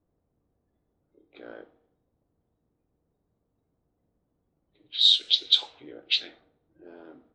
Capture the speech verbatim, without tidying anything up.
There we go. Just switch the top view actually. Um,